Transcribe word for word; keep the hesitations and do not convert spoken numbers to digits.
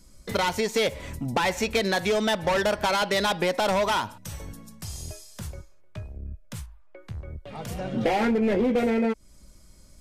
राशि से बाईसी के नदियों में बोल्डर करा देना बेहतर होगा। बांध नहीं बनाना।